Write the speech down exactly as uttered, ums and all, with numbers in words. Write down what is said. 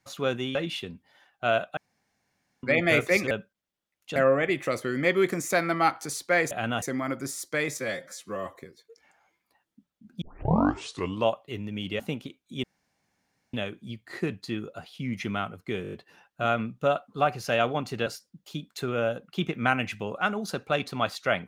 trustworthy nation. Uh, they may think uh, they're already trustworthy. Maybe we can send them out to space and I, in one of the SpaceX rockets. A lot in the media. I think you know you could do a huge amount of good, um, but like I say, I wanted to keep to a keep it manageable and also play to my strength.